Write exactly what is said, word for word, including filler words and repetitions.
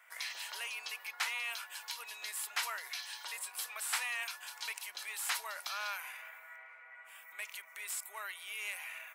Lay a nigga down, putting in some work. Listen to my sound, make your bitch squirt, uh. Make your bitch squirt, yeah.